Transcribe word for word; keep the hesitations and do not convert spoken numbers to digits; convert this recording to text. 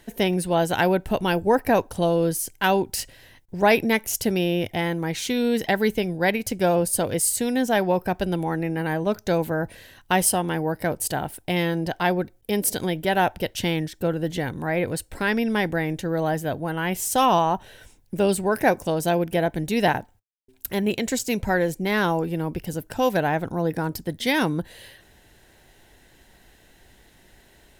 things was I would put my workout clothes out right next to me and my shoes, everything ready to go. So as soon as I woke up in the morning and I looked over, I saw my workout stuff and I would instantly get up, get changed, go to the gym, right? It was priming my brain to realize that when I saw those workout clothes, I would get up and do that. And the interesting part is now, you know, because of COVID, I haven't really gone to the gym.